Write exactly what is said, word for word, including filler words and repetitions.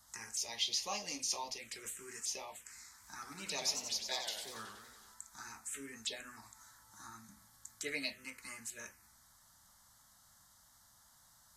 It's actually slightly insulting to the food itself. Uh, we need to have some respect for uh, food in general. Um, giving it nicknames that